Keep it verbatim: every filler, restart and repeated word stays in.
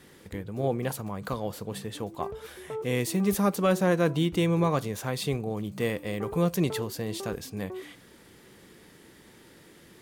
けれども、皆様いかがお過ごしでしょうか。えー、先日発売された ディーティーエム マガジン最新号にて、えー、ろくがつに挑戦したですね、